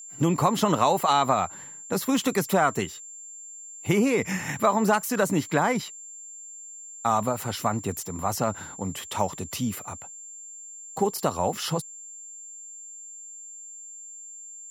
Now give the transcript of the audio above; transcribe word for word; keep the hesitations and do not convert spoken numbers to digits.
Nun komm schon rauf, Ava. Das Frühstück ist fertig. Hehe, warum sagst du das nicht gleich? Ava verschwand jetzt im Wasser und tauchte tief ab. Kurz darauf schoss